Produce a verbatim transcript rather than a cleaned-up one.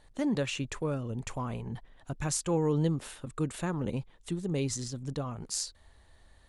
Then does she twirl and twine, a pastoral nymph of good family, through the mazes of the dance.